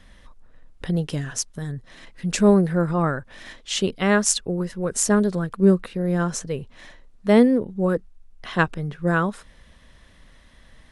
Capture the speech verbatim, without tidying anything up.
Penny gasped then, controlling her horror. She asked with what sounded like real curiosity, "Then what happened, Ralph?"